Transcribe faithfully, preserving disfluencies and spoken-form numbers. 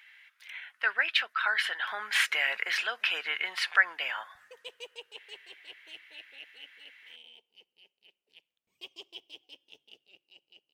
The Rachel Carson homestead is located in Springdale.